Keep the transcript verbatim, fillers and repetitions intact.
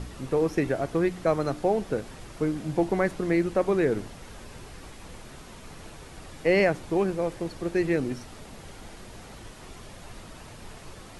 Então, ou seja, a torre que estava na ponta foi um pouco mais pro meio do tabuleiro. É, as torres elas estão se protegendo. Isso